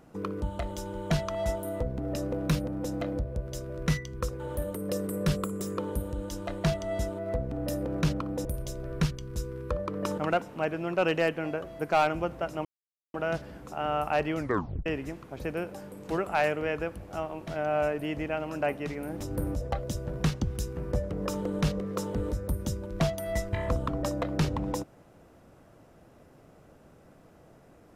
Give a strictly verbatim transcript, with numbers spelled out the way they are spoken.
നമ്മുടെ മരുന്നുണ്ട റെഡി ആയിട്ടുണ്ട്. ഇത് കാണുമ്പോൾ നമ്മുടെ അരി ഉണ്ടായിരിക്കും, പക്ഷെ ഇത് ഫുൾ ആയുർവേദ രീതിയിലാണ് നമ്മൾ ഉണ്ടാക്കിയിരിക്കുന്നത്.